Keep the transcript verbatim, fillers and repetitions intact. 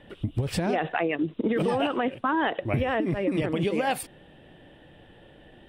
What's that? Yes, I am. You're blowing up my spot. Right. Yes, I am. Yeah, but you left.